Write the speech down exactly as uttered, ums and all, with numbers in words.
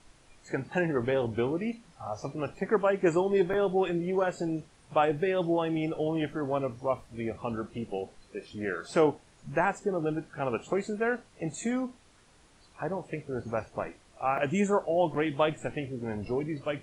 competitive availability. Uh, something like TinkerBike is only available in the U S, and by available I mean only if you're one of roughly one hundred people this year. So that's going to limit kind of the choices there. And two, I don't think they're the best bike. Uh, these are all great bikes. I think you're going to enjoy these bikes